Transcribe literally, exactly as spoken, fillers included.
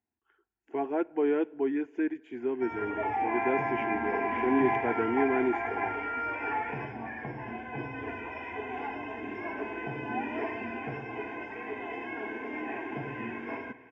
فقط باید با یه سری چیزا بجنگم تا به دستشون بیارم، چون یک قدمی من ایستادن.